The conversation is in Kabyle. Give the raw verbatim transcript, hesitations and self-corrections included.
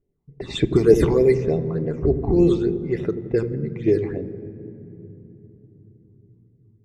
Tessukker-as twaɣit-a anafukuz ixeddamen ijerḥen.